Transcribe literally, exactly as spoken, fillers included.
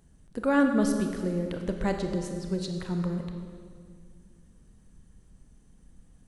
The ground must be cleared of the prejudices which encumber it.